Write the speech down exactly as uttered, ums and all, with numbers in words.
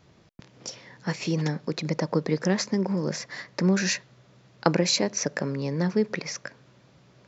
афина у тебя такой прекрасный голос ты можешь обращаться ко мне на выплеск